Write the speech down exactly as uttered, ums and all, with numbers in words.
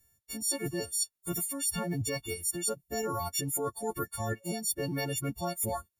Consider this. For the first time in decades, there's a better option for a corporate card and spend management platform.